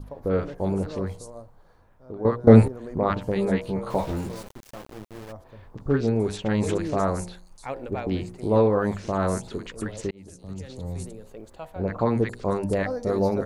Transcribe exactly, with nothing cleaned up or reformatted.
for ominously. The workmen might be making coffins. The prison was strangely silent, with the lowering silence which precedes the thunderstorm, and the convicts on deck no longer